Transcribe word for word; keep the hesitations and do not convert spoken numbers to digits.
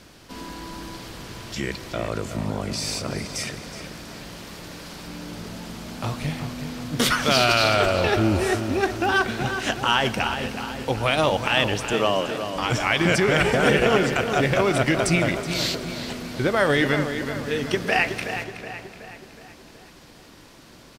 Get out of my sight. Okay. uh, I got it. Well, I understood all of it. I, I did too. It was, it was good T V. Is that my Raven? Get back.